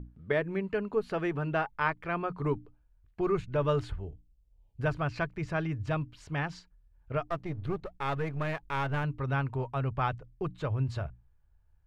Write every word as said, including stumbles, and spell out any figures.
ब्याडमिन्टनको सबैभन्दा आक्रामक रूप पुरुष डबल्स हो, जसमा शक्तिशाली जम्प स्म्यास र अति द्रुत आवेगमय आदानप्रदानको अनुपात उच्च हुन्छ।